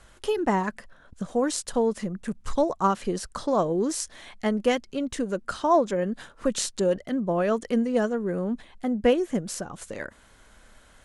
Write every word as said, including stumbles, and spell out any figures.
Came back, the horse told him to pull off his clothes and get into the cauldron which stood and boiled in the other room and bathe himself there.